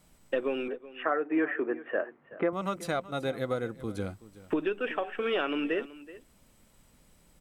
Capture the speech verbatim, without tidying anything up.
এবং শারদীয় শুভেচ্ছা। কেমন হচ্ছে আপনাদের এবারের পূজা? পুজো তো সবসময় আনন্দের।